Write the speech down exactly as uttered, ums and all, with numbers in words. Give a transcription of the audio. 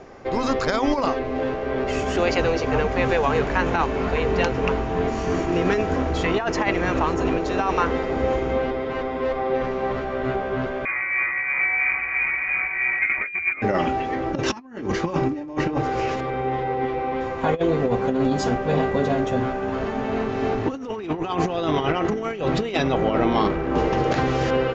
都是特务了。说一些东西可能会被网友看到，可以这样子吗？你们谁要拆你们的房子，你们知道吗？ 他们有车，面包车。他认为我可能影响危害国家安全。温总理不是刚说的吗？让中国人有尊严的活着吗？